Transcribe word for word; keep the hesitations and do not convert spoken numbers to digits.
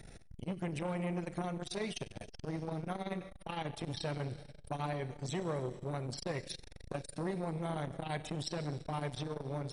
You can join into the conversation at three one nine, five two seven, five zero one six. That's three one nine, five two seven, five zero one